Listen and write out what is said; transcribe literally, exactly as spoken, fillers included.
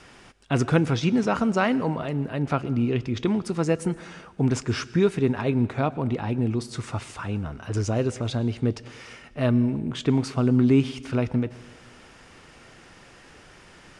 Also können verschiedene Sachen sein, um einen einfach in die richtige Stimmung zu versetzen, um das Gespür für den eigenen Körper und die eigene Lust zu verfeinern. Also sei das wahrscheinlich mit ähm, stimmungsvollem Licht, vielleicht mit